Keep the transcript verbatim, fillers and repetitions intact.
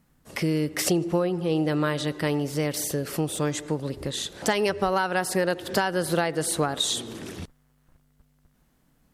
Que, que se impõe ainda mais a quem exerce funções públicas. Tem a palavra a senhora deputada Zoraida Soares.